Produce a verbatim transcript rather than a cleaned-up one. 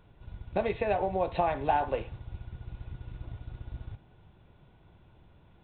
Let me say that one more time loudly.